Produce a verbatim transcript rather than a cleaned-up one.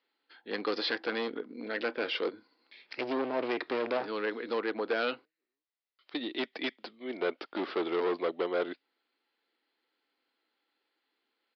Ilyen gazdaságtani meglátásod? Egy jó norvég példa. Egy norvég, egy norvég modell. Figyelj, itt, itt mindent külföldről hoznak be, mert